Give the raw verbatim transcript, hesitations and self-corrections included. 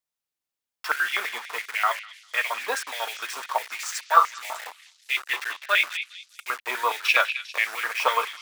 trigger unit gets taken out, and on this model, this is called the Spark model. It gets replaced with a little chip, and we're going to show it